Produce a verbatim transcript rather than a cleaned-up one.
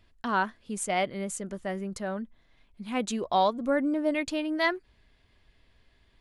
"Ah," he said in a sympathizing tone, "and had you all the burden of entertaining them?"